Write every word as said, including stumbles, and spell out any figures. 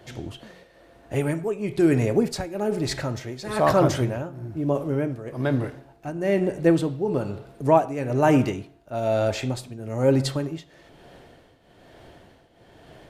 And he went, what are you doing here? We've taken over this country. It's, it's our, our country, country now. Mm. You might remember it. I remember it. And then there was a woman right at the end, a lady. Uh, she must have been in her early twenties.